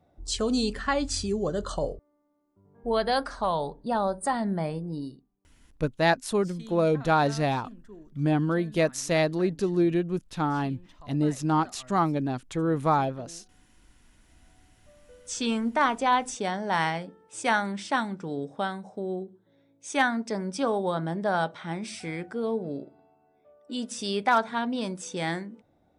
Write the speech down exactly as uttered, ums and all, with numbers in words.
求你开启我的口，我的口要赞美你。 But that sort of glow dies out. Memory gets sadly diluted with time and is not strong enough to revive us. 请大家前来向上主欢呼，向拯救我们的磐石歌舞，一起到他面前